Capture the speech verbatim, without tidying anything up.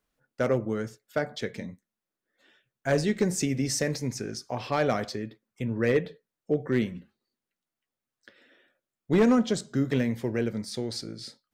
that are worth fact-checking. As you can see, these sentences are highlighted in red or green. We are not just Googling for relevant sources.